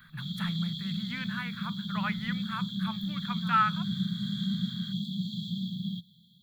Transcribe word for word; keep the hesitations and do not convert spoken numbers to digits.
น้ำใจไมตรีที่ยื่นให้ครับรอยยิ้มครับคำพูดคำจาครับ